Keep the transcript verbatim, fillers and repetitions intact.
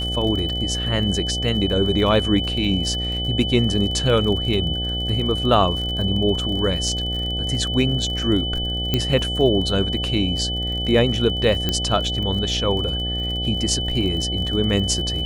folded, his hands extended over the ivory keys. He begins an eternal hymn, the hymn of love and immortal rest. But his wings droop, his head falls over the keys. The angel of death has touched him on the shoulder. He disappears into immensity.